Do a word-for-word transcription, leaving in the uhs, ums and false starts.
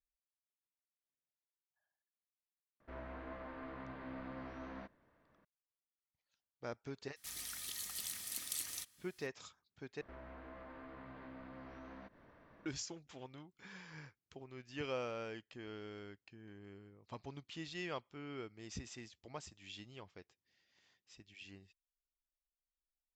Bah peut-être, peut-être, peut-être leçon pour nous, pour nous dire euh, que, que, enfin pour nous piéger un peu, mais c'est, c'est, pour moi c'est du génie en fait. C'est du génie.